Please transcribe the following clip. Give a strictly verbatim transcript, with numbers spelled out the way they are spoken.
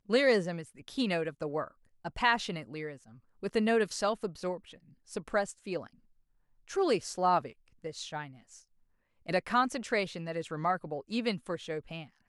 Lyrism is the keynote of the work, a passionate lyrism with a note of self-absorption, suppressed feeling. Truly Slavic, this shyness, and a concentration that is remarkable even for Chopin.